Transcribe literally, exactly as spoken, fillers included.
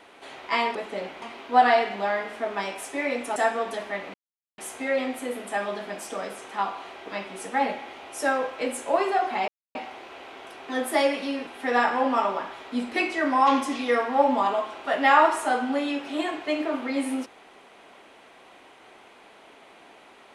and within what I had learned from my experience on several different experiences and several different stories to tell my piece of writing. So it's always okay. Let's say that you, for that role model one, you've picked your mom to be your role model, but now suddenly you can't think of reasons